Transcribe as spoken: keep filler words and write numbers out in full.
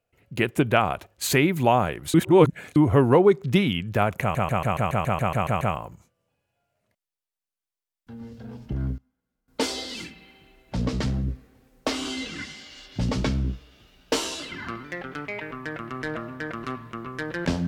Get the dot. Save lives. Go to heroic deed dot com.